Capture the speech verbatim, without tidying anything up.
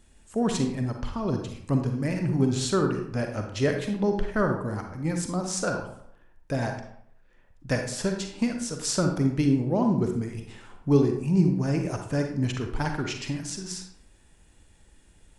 forcing an apology from the man who inserted that objectionable paragraph against myself, that, that such hints of something being wrong with me will in any way affect Mister Packer's chances?